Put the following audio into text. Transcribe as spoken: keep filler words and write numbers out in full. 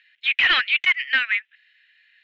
You can't. You didn't know him.